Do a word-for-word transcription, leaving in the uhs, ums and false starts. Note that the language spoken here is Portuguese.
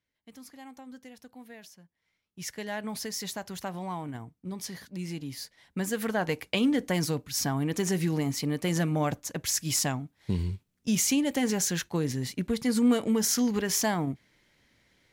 Então se calhar não estávamos a ter esta conversa. E se calhar não sei se as estátuas estavam lá ou não. Não sei dizer isso. Mas a verdade é que ainda tens a opressão, ainda tens a violência, ainda tens a morte, a perseguição. Uhum. E se ainda tens essas coisas e depois tens uma, uma celebração